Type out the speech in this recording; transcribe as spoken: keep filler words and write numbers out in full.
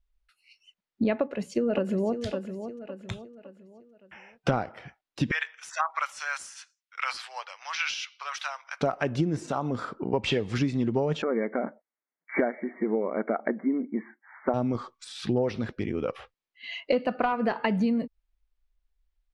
Я попросила развод. развод, развод, развод. Так, теперь сам процесс развода. Можешь, потому что это один из самых, вообще в жизни любого человека, чаще всего это один из самых сложных периодов. Это правда один